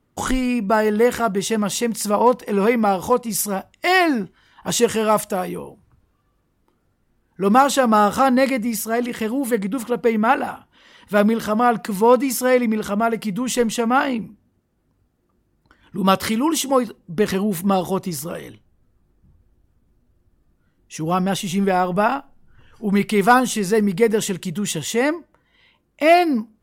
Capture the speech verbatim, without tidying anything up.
וכי בא אליך בשם השם צבאות אלוהי מערכות ישראל אשר חירפת היום. לומר שהמערכה נגד ישראל היא חירוף וגידוף כלפי מעלה, והמלחמה על כבוד ישראל היא מלחמה לקידוש שם שמיים. לעומת חילול שמו בחירוף מערכות ישראל. שורה מאה שישים וארבע, ומכיוון שזה מגדר של קידוש השם, אין